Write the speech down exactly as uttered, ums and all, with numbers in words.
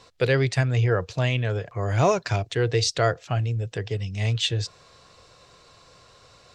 But every time they hear a plane or, the, or a helicopter, they start finding that they're getting anxious.